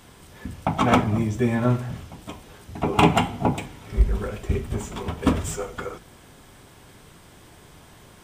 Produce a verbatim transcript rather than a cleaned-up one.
tighten these down. I need to rotate this a little bit so it goes.